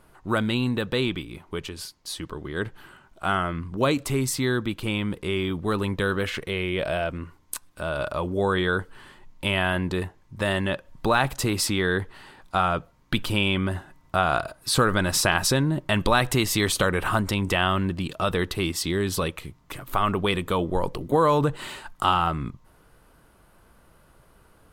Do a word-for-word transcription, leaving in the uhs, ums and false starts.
remained a baby, which is super weird. Um, White Taysir became a whirling dervish, a um, uh, a warrior, and then Black Taysir uh, became uh, sort of an assassin, and Black Taysir started hunting down the other Taysirs, like found a way to go world to world. Um,